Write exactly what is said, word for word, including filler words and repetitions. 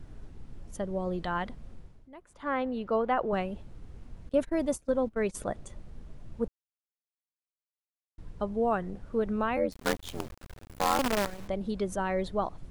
said Wally Dodd. "Next time you go that way, give her this little bracelet, with of one who admires virtue far more than he desires wealth.